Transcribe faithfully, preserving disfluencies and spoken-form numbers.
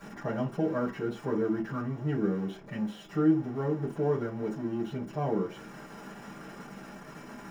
triumphal arches for their returning heroes, and strewed the road before them with leaves and flowers.